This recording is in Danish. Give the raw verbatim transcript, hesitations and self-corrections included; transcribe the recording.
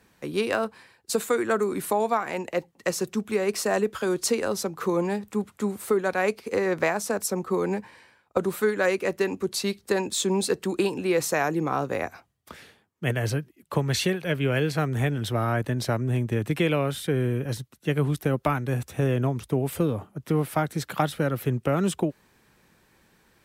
varieret, så føler du i forvejen, at altså, du bliver ikke særlig prioriteret som kunde. Du, du føler dig ikke øh, værdsat som kunde, og du føler ikke, at den butik, den synes, at du egentlig er særlig meget værd. Men altså, kommercielt er vi jo alle sammen handelsvarer i den sammenhæng der. Det gælder også, øh, altså, jeg kan huske, da jeg var barn, der havde jeg enormt store fødder, og det var faktisk ret svært at finde børnesko.